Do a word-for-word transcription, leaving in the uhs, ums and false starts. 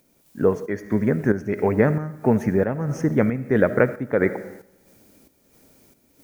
Los estudiantes de Oyama consideraban seriamente la práctica de